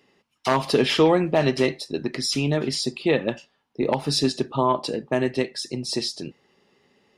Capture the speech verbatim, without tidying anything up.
After assuring Benedict that the casino is secure, the officers depart at Benedict's insistence.